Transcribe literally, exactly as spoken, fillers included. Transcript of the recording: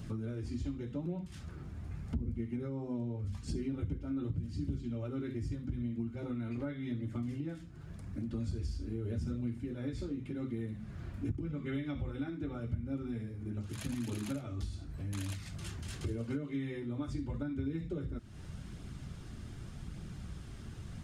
de la decisión que tomo, porque creo seguir respetando los principios y los valores que siempre me inculcaron en el rugby y en mi familia. Entonces eh, voy a ser muy fiel a eso, y creo que después lo que venga por delante va a depender de, de los que estén involucrados. Eh, pero creo que lo más importante de esto es